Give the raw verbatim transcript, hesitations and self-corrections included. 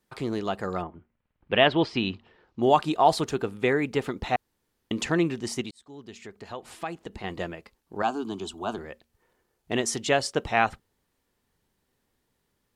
shockingly like our own. But as we'll see, Milwaukee also took a very different path in turning to the city school district to help fight the pandemic rather than just weather it. And it suggests the path